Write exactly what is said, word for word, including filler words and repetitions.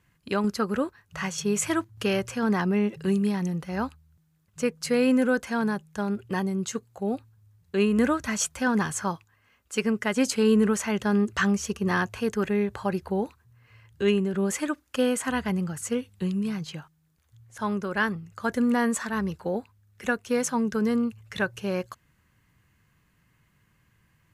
영적으로 다시 새롭게 태어남을 의미하는데요. 즉 죄인으로 태어났던 나는 죽고 의인으로 다시 태어나서 지금까지 죄인으로 살던 방식이나 태도를 버리고 의인으로 새롭게 살아가는 것을 의미하죠. 성도란 거듭난 사람이고 그렇기에 성도는 그렇게